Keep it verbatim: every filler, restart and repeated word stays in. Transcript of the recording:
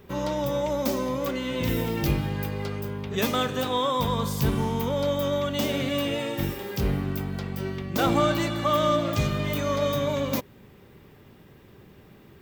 یه مرد آسمونی نهالی کن